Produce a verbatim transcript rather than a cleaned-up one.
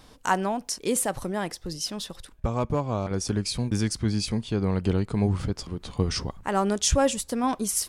à Nantes et sa première exposition surtout. Par rapport à la sélection des expositions qu'il y a dans la galerie, comment vous faites votre choix ? Alors notre choix justement, il se